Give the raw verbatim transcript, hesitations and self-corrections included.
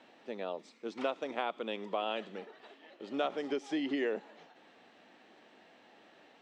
anything else. There's nothing happening behind me. There's nothing to see here.